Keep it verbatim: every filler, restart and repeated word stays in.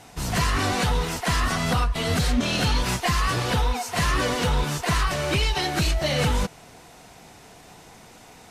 Stop, don't stop talking to me. Stop, don't stop, don't stop giving me things.